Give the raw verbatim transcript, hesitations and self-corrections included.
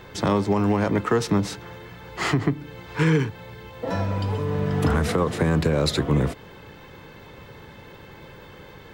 So I was wondering what happened to Christmas. I felt fantastic when I